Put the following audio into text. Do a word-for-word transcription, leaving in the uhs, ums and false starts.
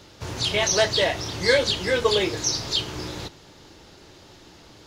Can't let that. You're, you're the leader.